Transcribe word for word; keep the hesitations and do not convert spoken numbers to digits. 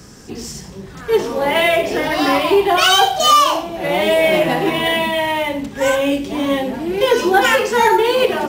His legs are made of bacon. Bacon. His legs are made of